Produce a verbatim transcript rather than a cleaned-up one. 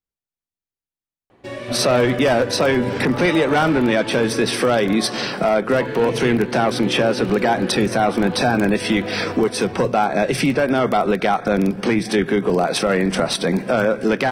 So, yeah, so completely at randomly I chose this phrase. Uh, Greg bought three hundred thousand shares of Legat in two thousand ten, and if you were to put that, uh, if you don't know about Legat, then please do Google that, it's very interesting. Uh, Legat